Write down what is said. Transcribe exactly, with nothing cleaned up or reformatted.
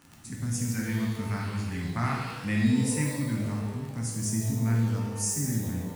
Je ne sais pas si vous avez votre vacances quelque part, mais munissez-vous de grands coups parce que ces jours-là, nous allons célébrer